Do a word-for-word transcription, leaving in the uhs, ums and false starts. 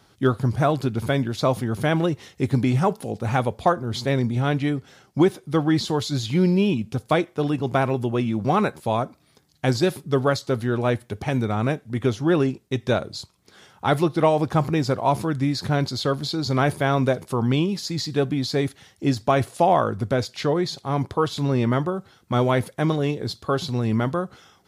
You're compelled to defend yourself and your family. It can be helpful to have a partner standing behind you with the resources you need to fight the legal battle the way you want it fought, as if the rest of your life depended on it, because really, it does. I've looked at all the companies that offer these kinds of services, and I found that for me, C C W Safe is by far the best choice. I'm personally a member. My wife, Emily, is personally a member.